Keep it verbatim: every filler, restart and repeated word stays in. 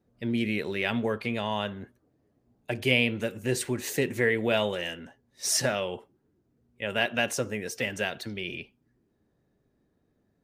immediately. I'm working on a game that this would fit very well in. So, you know, that that's something that stands out to me.